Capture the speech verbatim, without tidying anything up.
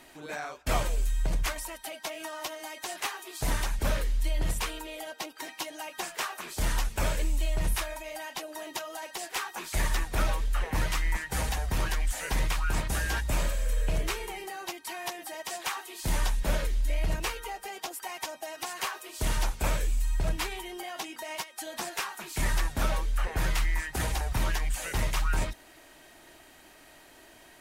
loud. Go. First I take they order like a coffee shop. Hey. Then I steam it up and cook it like a coffee shop. Hey. And then I serve it out the window like a coffee shop. And it ain't no returns at the coffee shop. Hey. Then I make that paper stack up at my coffee shop. Hey. One hit and they'll be back to the coffee shop.